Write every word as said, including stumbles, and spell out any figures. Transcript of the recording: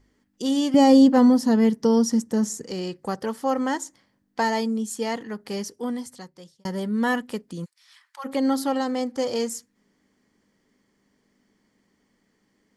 Y de ahí vamos a ver todas estas eh, cuatro formas para iniciar lo que es una estrategia de marketing, porque no solamente es